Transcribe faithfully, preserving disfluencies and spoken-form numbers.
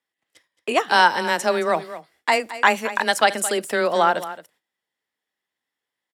Yeah. Uh, and that's uh, how, and we, that's roll. how we roll. I, I, I, and that's why I can sleep through a lot of